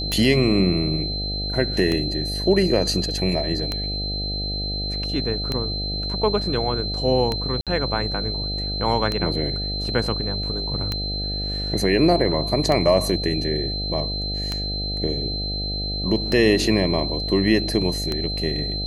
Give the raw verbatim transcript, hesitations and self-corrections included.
비행할 때 이제 소리가 진짜 장난 아니잖아요. 특히 네 그런 탑건 같은 영화는 더 그런 차이가 많이 나는 것 같아요. 영화관이랑 맞아요. 집에서 그냥 보는 거랑. 그래서 옛날에 막 한창 나왔을 때 이제 막 그 롯데 시네마 뭐 돌비 애트모스 이렇게